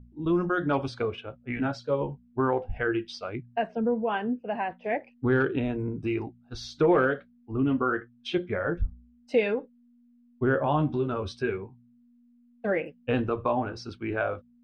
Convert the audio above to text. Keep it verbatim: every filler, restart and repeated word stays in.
Lunenburg, Nova Scotia, a UNESCO World Heritage Site. That's number one for the hat trick. We're in the historic Lunenburg Shipyard. Two. We're on Bluenose too. Three. And the bonus is we have